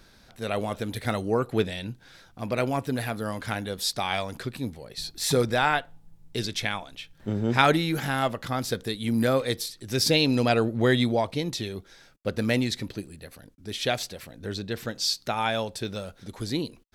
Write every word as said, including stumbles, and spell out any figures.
that I want them to kind of work within, um, but I want them to have their own kind of style and cooking voice. So that is a challenge. Mm-hmm. How do you have a concept that you know it's, it's the same no matter where you walk into, but the menu is completely different. The chef's different. There's a different style to the, the cuisine.